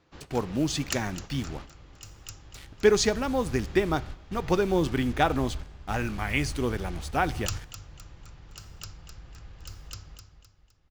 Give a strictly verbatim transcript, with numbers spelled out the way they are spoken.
por música antigua. Pero si hablamos del tema, no podemos brincarnos al maestro de la nostalgia,